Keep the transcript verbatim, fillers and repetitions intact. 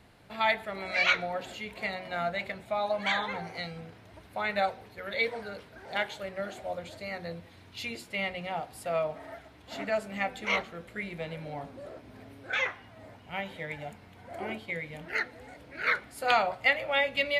hide from them anymore. She can, uh, they can follow mom and, and find out. They're able to actually nurse while they're standing. She's standing up, so she doesn't have too much reprieve anymore. I hear you. I hear you. So, anyway, give me a